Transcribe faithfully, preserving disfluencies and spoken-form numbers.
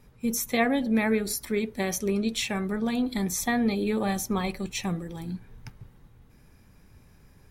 It starred Meryl Streep as Lindy Chamberlain and Sam Neill as Michael Chamberlain.